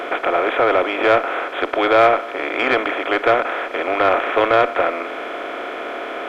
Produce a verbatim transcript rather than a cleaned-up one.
hasta la dehesa de la Villa se pueda eh, ir en bicicleta en una zona tan